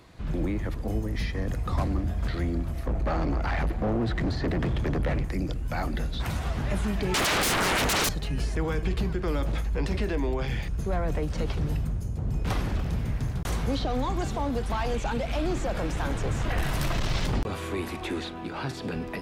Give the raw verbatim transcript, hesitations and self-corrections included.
We have always shared a common dream for Burma. I have always considered it to be the very thing that bound us. Every day, atrocities. They were picking people up and taking them away. Where are they taking them? We shall not respond with violence under any circumstances. You are free to choose your husband and